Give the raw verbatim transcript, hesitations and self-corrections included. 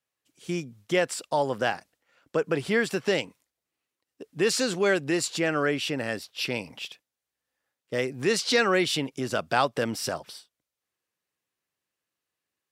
he gets all of that. But but here's the thing. This is where this generation has changed. Okay, this generation is about themselves.